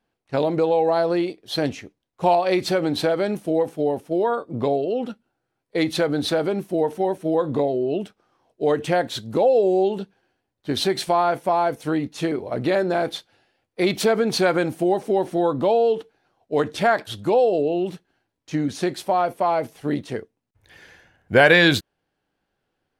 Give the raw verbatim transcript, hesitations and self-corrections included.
Tell them Bill O'Reilly sent you. Call eight seven seven, four four four, GOLD, eight seven seven, four four four, GOLD, or text GOLD to six five five three two. Again, that's eight seven seven, four four four, GOLD, or text GOLD to six five five three two. That is